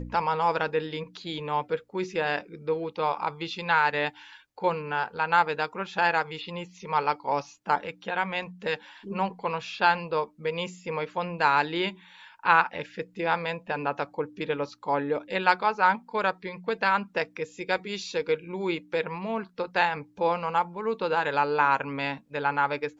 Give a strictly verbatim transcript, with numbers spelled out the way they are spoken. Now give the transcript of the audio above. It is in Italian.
questa manovra dell'inchino, per cui si è dovuto avvicinare con la nave da crociera vicinissimo alla costa e chiaramente non conoscendo benissimo i fondali ha effettivamente andato a colpire lo scoglio. E la cosa ancora più inquietante è che si capisce che lui per molto tempo non ha voluto dare l'allarme della nave che